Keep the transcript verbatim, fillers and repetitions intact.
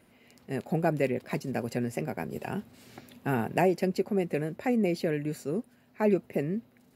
공감대를 가진다고 저는 생각합니다. 아, 나의 정치 코멘트는 파인내셔널 뉴스 한류팬